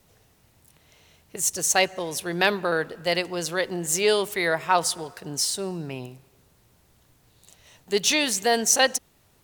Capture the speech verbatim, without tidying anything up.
His disciples remembered that it was written, "Zeal for your house will consume me." The Jews then said to